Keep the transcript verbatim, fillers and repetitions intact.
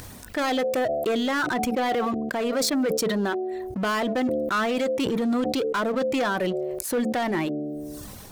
കാലത്ത് എല്ലാ അധികാരവും കൈവശം വെച്ചിരുന്ന ബാൽബൻ ആയിരത്തി ഇരുന്നൂറ്റി അറുപത്തി ആറിൽ സുൽത്താനായി.